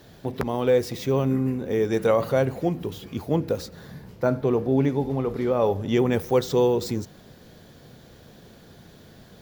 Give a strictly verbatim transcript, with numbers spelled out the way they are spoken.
Hemos tomado la decisión eh, de trabajar juntos y juntas, tanto lo público como lo privado, y es un esfuerzo sincero.